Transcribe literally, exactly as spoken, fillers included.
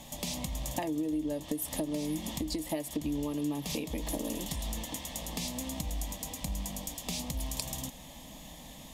I really love this color. It just has to be one of my favorite colors.